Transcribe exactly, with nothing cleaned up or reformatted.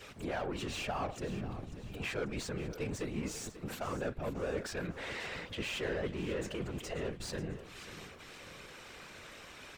yeah, we just shopped, and he showed me some things that he's found at Publix, and just shared ideas, gave him tips, and